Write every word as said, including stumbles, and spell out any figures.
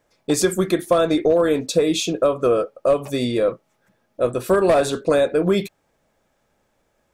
is if we could find the orientation of the of the uh, of the fertilizer plant that we